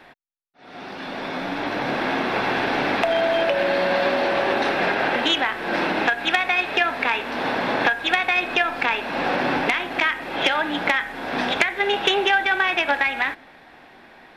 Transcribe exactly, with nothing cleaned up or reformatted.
次は常盤台教会、常盤台教会内科小児科北住診療所前でございます。